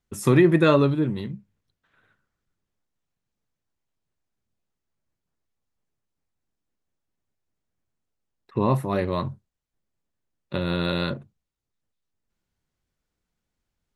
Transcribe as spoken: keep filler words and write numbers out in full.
Soruyu bir daha alabilir miyim? Tuhaf hayvan. Ee,